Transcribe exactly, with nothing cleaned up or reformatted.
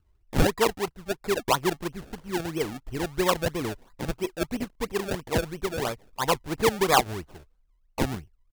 আয়কর কর্তৃপক্ষের আগের প্রতিশ্রুতি অনুযায়ী ফেরত দেওয়ার বদলে আমাকে অতিরিক্ত পরিমাণ কর দিতে বলায় আমার প্রচণ্ড রাগ হয়েছে। আমি